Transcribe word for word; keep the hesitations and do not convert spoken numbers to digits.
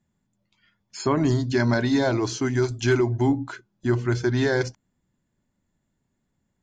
Sony llamaría a los suyos Yellow Book y ofrecería estos